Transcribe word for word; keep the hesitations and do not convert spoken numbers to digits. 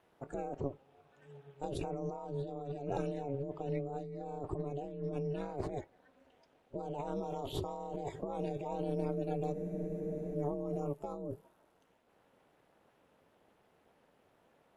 وبركاته. أسأل الله عز وجل أن يرزقني وإياكم العلم النافع والعمل الصالح، وأن يجعلنا من الذين يستمعون القول